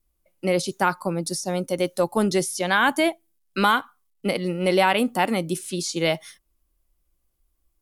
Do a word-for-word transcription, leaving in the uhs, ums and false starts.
nelle città, come giustamente hai detto, congestionate, ma nel, nelle aree interne è difficile.